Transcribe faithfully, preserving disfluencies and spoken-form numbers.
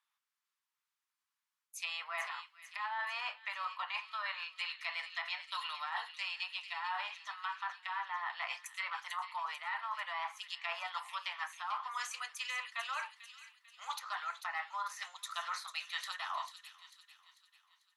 Sí, bueno, cada vez, pero con esto del, del calentamiento global, te diré que cada vez están más marcadas las, las extremas. Tenemos como verano, pero así que caían los botes asados, como decimos en Chile, del calor. Mucho calor, para Conce, mucho calor, son veintiocho grados.